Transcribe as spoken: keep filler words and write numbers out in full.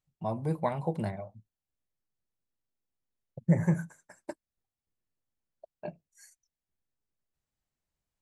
mà không biết quán khúc nào.